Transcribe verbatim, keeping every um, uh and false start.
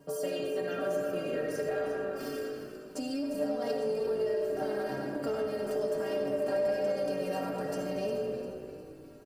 States, and that was a few years ago. Do you feel like you would have uh, gone in full time if that guy didn't give you that opportunity?